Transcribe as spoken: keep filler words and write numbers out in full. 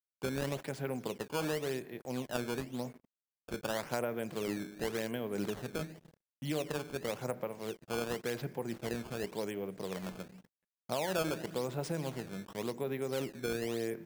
tendríamos que hacer un protocolo, de un algoritmo que trabajara dentro del T V M o del D C P y otro que trabajara para, para R P S por diferencia de código de programación. Ahora lo que todos hacemos es un solo código de, de,